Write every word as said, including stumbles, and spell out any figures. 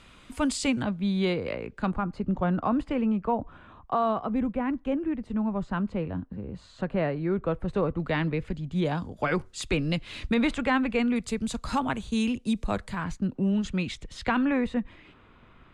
Fundsind, og vi øh, kom frem til den grønne omstilling i går. Og, og vil du gerne genlytte til nogle af vores samtaler, øh, så kan jeg jo godt forstå, at du gerne vil, fordi de er røvspændende. Men hvis du gerne vil genlytte til dem, så kommer det hele i podcasten Ugens Mest Skamløse.